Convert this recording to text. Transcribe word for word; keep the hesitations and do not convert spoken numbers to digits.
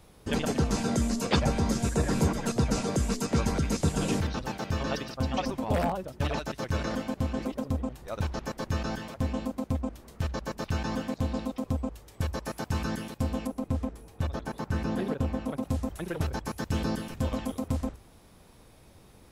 Oh, Alter. Ja, das ist nicht ja, das